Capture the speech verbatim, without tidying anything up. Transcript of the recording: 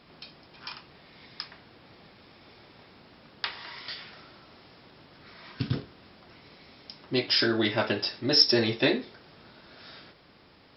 Make sure we haven't missed anything.